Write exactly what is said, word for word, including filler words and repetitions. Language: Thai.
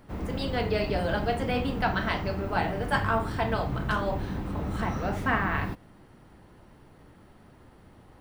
จะมีเงินเยอะๆเราก็จะได้บินกลับมาหาเธอบ่อยๆแล้วก็จะเอาขนมเอาของขวัญมาฝาก